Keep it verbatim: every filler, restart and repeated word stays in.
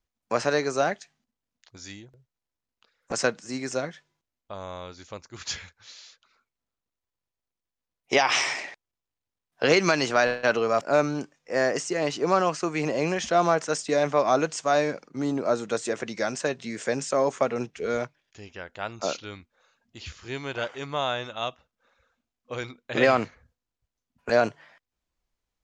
Was hat er gesagt? Sie. Was hat sie gesagt? Äh, sie fand's gut. Ja. Reden wir nicht weiter drüber. Ähm, äh, ist die eigentlich immer noch so wie in Englisch damals, dass die einfach alle zwei Minuten, also dass die einfach die ganze Zeit die Fenster auf hat und äh, Digga, ganz äh, schlimm. Ich friere mir da immer einen ab. Und ey. Leon. Leon.